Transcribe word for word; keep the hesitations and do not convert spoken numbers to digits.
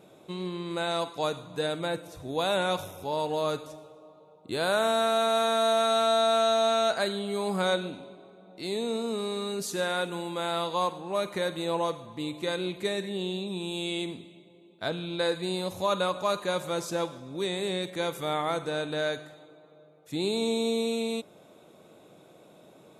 ما قدمت وأخرت. يا أيها الإنسان ما غرك بربك الكريم الذي خلقك فسويك فعدلك في